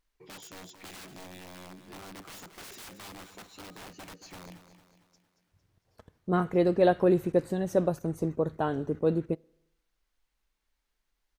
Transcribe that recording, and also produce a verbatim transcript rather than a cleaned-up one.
possono spiegarmi di cosa poi si tratta per forza la qualificazione. Ma credo che la qualificazione sia abbastanza importante, poi dipende